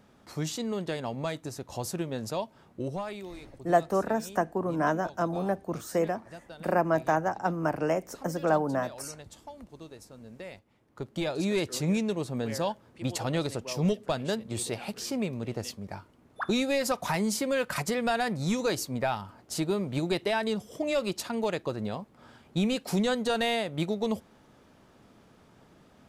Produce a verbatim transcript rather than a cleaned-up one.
La torre està coronada amb una corsera rematada amb merlets esglaonats. 급기야 의회 증인으로 서면서 미 전역에서 주목받는 뉴스의 핵심 인물이 됐습니다. 의회에서 관심을 가질 만한 이유가 있습니다. 지금 미국의 때 아닌 홍역이 창궐했거든요. 이미 구 년 전에 미국은